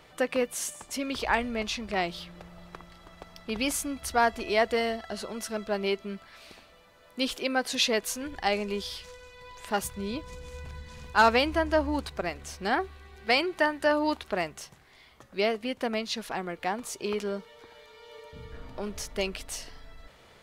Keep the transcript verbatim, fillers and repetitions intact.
Da geht's ziemlich allen Menschen gleich. Wir wissen zwar die Erde, also unseren Planeten, nicht immer zu schätzen, eigentlich fast nie. Aber wenn dann der Hut brennt, ne? Wenn dann der Hut brennt, wer wird der Mensch auf einmal ganz edel und denkt,